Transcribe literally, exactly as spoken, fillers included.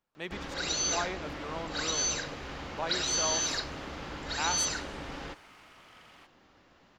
maybe just in the quiet of your own room, by yourself, ask